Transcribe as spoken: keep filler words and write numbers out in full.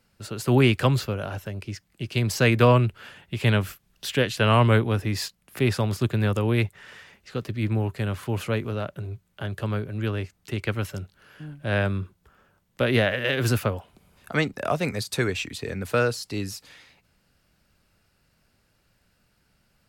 So it's the way he comes for it, I think. He's, he came side on, he kind of stretched an arm out with his face almost looking the other way. He's got to be more kind of forthright with that and, and come out and really take everything. Mm. Um, but yeah, it, it was a foul. I mean, I think there's two issues here. And the first is